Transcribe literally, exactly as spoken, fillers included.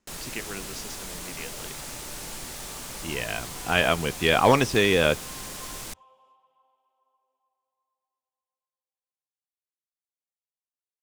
to get rid of the system immediately. Yeah, I, I'm with you. I want to say... Uh,